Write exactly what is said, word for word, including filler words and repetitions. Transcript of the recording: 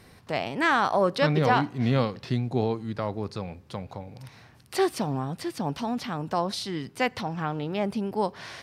对，那我觉得比较，你 有, 你有听过遇到过这种状况吗？这种啊，这种通常都是在同行里面听过